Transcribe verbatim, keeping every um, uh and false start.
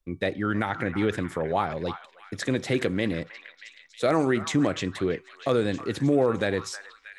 that you're not going to be with him for a while. Like, it's going to take a minute. So I don't read too much into it other than it's more that it's